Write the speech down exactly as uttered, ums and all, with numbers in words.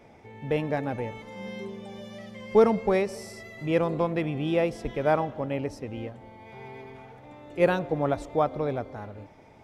vengan a ver. Fueron pues, vieron dónde vivía y se quedaron con él ese día. Eran como las cuatro de la tarde.